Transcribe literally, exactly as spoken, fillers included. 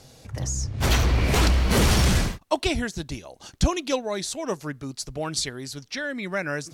this. Okay, here's the deal. Tony Gilroy sort of reboots the Bourne series with Jeremy Renner as